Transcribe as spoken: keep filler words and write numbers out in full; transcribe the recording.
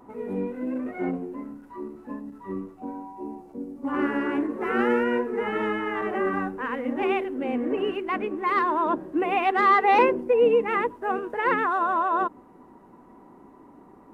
Al verme mi Ladislao me va a decir asombrado.